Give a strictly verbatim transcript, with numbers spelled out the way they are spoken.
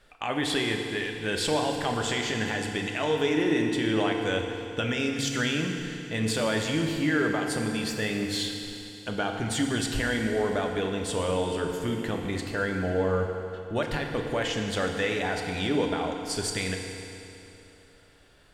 Obviously, the, the soil health conversation has been elevated into like the, the mainstream. And so as you hear about some of these things, about consumers caring more about building soils or food companies caring more, what type of questions are they asking you about sustain,